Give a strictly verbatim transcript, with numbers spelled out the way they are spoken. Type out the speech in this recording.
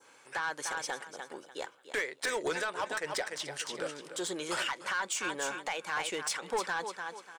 大家的想象可能不一样。对，这个文章他不肯讲清楚的，嗯、就是你是喊他去呢，带他去，强迫他